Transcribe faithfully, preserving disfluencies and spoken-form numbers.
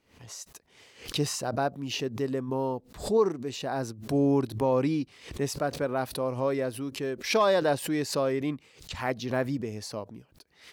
است که سبب میشه دل ما پر بشه از بردباری نسبت به رفتارهای از او که شاید از سوی سایرین کجروی به حساب میاد.